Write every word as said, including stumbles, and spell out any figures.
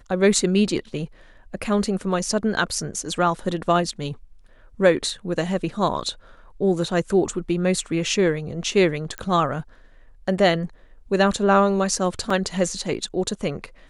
I wrote immediately, accounting for my sudden absence as Ralph had advised me. Wrote, with a heavy heart, all that I thought would be most reassuring and cheering to Clara, and then, without allowing myself time to hesitate or to think,